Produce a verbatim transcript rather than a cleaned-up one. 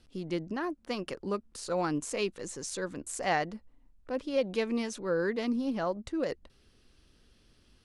He did not think it looked so unsafe as his servant said, but he had given his word and he held to it.